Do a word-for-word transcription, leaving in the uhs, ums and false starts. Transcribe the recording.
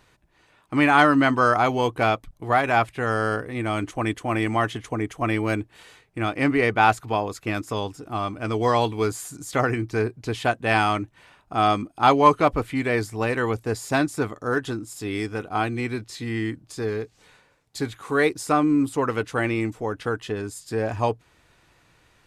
I mean, I remember I woke up right after, you know, in twenty twenty, in March of twenty twenty, when, you know, N B A basketball was canceled um, and the world was starting to, to shut down. Um, I woke up a few days later with this sense of urgency that I needed to to to create some sort of a training for churches to help